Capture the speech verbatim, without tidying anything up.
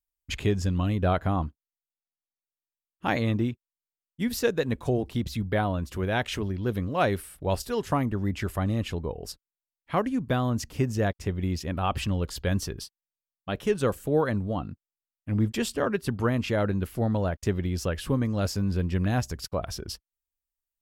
rich kids and money dot com. Hi, Andy. You've said that Nicole keeps you balanced with actually living life while still trying to reach your financial goals. How do you balance kids' activities and optional expenses? My kids are four and one, and we've just started to branch out into formal activities like swimming lessons and gymnastics classes.